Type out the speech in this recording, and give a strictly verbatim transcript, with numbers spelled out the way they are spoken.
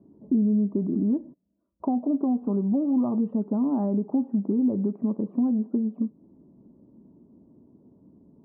une unité de lieu, qu'en comptant sur le bon vouloir de chacun à aller consulter la documentation à disposition.